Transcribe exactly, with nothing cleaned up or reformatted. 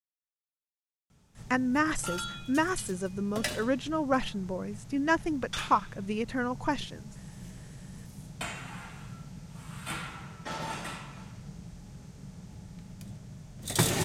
And masses, masses of the most original Russian boys do nothing but talk of the eternal questions.